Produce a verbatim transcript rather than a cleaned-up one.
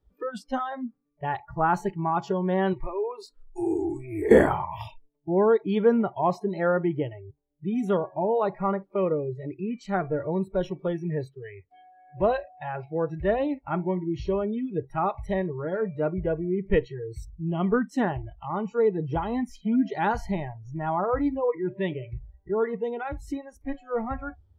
first time. That classic Macho Man pose. Oh yeah. Or even the Austin era beginning. These are all iconic photos and each have their own special place in history. But as for today, I'm going to be showing you the top ten rare W W E pictures. Number ten, Andre the Giant's huge ass hands. Now I already know what you're thinking. You're already thinking, I've seen this picture a hundred